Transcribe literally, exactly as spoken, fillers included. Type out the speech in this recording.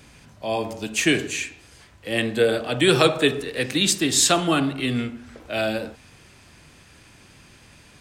of the church. And uh, I do hope that at least there's someone in uh,